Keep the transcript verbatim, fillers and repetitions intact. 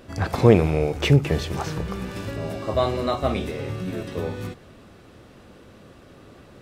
こういうのもキュンキュンします僕。カバンの中身で言うと